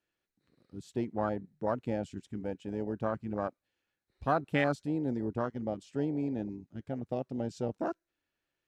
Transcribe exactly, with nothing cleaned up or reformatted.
a statewide broadcasters convention. They were talking about podcasting and they were talking about streaming, and I kind of thought to myself, that